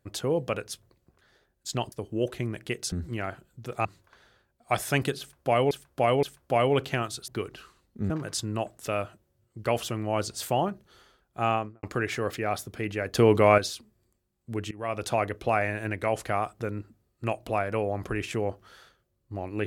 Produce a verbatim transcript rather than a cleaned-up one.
tour, but it's it's not the walking that gets mm. you know. The, uh, I think it's by all by all by all accounts it's good. Mm. It's not the golf swing wise, it's fine. Um, I'm pretty sure if you ask the P G A Tour guys, would you rather Tiger play in, in a golf cart than not play at all? I'm pretty sure, well, at least